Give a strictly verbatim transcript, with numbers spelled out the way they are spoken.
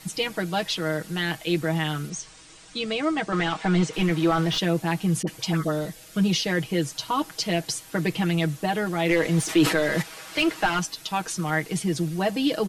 Stanford lecturer Matt Abrahams. You may remember Matt from his interview on the show back in September when he shared his top tips for becoming a better writer and speaker. Think Fast, Talk Smart is his Webby